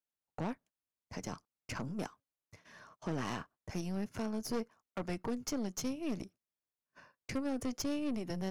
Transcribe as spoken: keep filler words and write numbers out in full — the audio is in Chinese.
官，他叫程淼。后来啊，他因为犯了罪而被关进了监狱里。程淼在监狱里的那